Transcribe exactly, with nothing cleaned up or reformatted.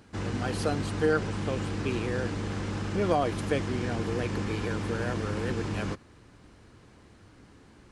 My son's spirit was supposed to be here. We've always figured, you know, the lake would be here forever. It would never.